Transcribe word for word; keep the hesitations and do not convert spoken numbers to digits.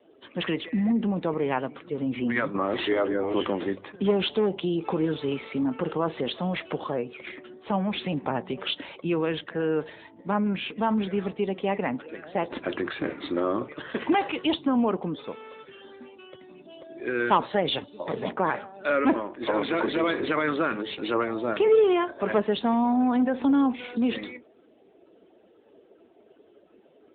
Meus queridos, muito, muito obrigada por terem vindo. Obrigado, nós. Obrigado pelo convite. E eu estou aqui curiosíssima, porque vocês são os porreiros, são uns simpáticos, e eu acho que vamos, vamos divertir aqui à grande, certo? Ah, tem que ser, senão... Como é que este namoro começou? Uh... Falseja, pois é claro. Ah, irmão, já, já, já, vai, já vai uns anos, já vai uns anos. Que dia, porque vocês são, ainda são novos nisto. Sim.